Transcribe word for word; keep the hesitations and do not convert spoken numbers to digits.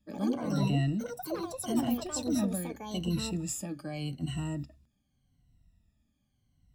again. And I just remember thinking she was so great and had